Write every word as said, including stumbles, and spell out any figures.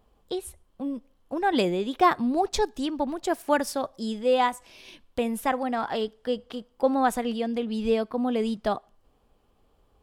es un, uno le dedica mucho tiempo, mucho esfuerzo, ideas, pensar, bueno, eh, que, que, cómo va a ser el guión del video, cómo lo edito.